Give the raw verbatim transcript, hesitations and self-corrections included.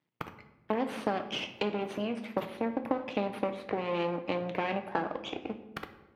As such, it is used for cervical cancer screening in gynecology.